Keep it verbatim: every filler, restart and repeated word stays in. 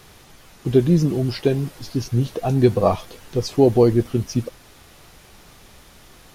Unter diesen Umständen ist es nicht angebracht, das Vorbeugeprinzip